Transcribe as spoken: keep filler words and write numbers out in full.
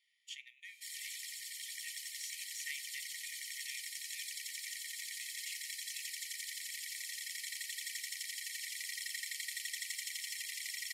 watching a movie,